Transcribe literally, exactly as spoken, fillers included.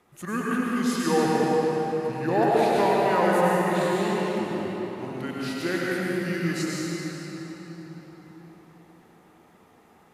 Drücken das Joch, die Jochstange auf die Schulter und entstecken wir es